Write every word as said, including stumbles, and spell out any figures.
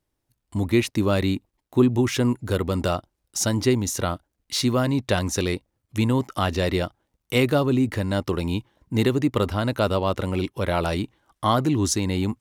മുകേഷ് തിവാരി, കുൽഭൂഷൺ ഖർബന്ദ, സഞ്ജയ് മിശ്ര, ശിവാനി ടാങ്ക്സലെ, വിനോദ് ആചാര്യ, ഏകാവലി ഖന്ന തുടങ്ങി നിരവധി പ്രധാന കഥാപാത്രങ്ങളിൽ ഒരാളായി ആദിൽ ഹുസൈനെയും